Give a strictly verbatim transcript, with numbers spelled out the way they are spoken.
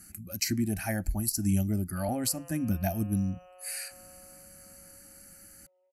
attributed higher points to the younger the girl or something, but that would have been...